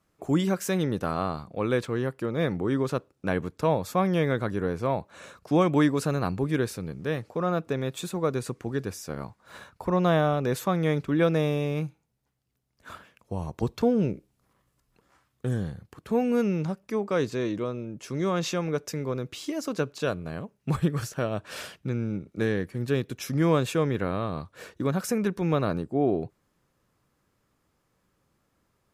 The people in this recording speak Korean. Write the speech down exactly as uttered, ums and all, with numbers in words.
고이 학생입니다. 원래 저희 학교는 모의고사 날부터 수학여행을 가기로 해서 구월 모의고사는 안 보기로 했었는데 코로나 때문에 취소가 돼서 보게 됐어요. 코로나야 내 수학여행 돌려내. 와, 보통 예, 보통은 학교가 이제 이런 중요한 시험 같은 거는 피해서 잡지 않나요? 모의고사는 네, 굉장히 또 중요한 시험이라 이건 학생들뿐만 아니고